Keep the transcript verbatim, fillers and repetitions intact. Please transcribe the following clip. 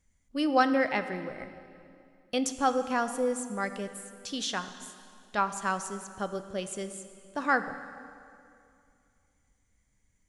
We wander everywhere. Into public houses, markets, tea shops, doss houses, public places, the harbor.